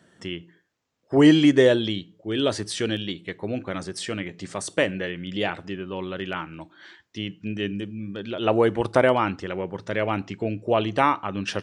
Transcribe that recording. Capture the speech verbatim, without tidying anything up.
quell'idea lì, quella sezione lì, che comunque è una sezione che ti fa spendere miliardi di dollari l'anno, ti, de, de, la vuoi portare avanti, la vuoi portare avanti con qualità ad un certo